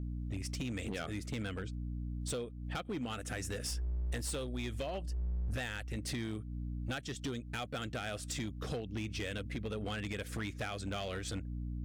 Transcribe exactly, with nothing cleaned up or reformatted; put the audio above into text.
these teammates, yeah. these team members. So how can we monetize this? And so we evolved that into not just doing outbound dials to cold lead gen of people that wanted to get a free one thousand dollars and